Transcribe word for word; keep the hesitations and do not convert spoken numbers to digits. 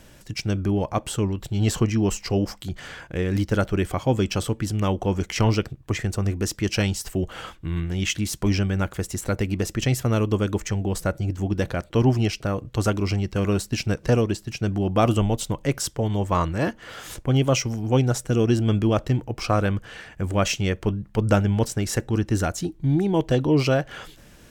było absolutnie, nie schodziło z czołówki literatury fachowej, czasopism naukowych, książek poświęconych bezpieczeństwu. Jeśli spojrzymy na kwestię strategii bezpieczeństwa narodowego w ciągu ostatnich dwóch dekad, to również to, to zagrożenie terrorystyczne, terrorystyczne było bardzo mocno eksponowane, ponieważ wojna z terroryzmem była tym obszarem właśnie pod, poddanym mocnej sekurytyzacji, mimo tego, że